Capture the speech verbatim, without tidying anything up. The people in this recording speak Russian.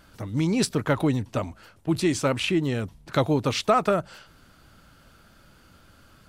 там, министр какой-нибудь там путей сообщения какого-то штата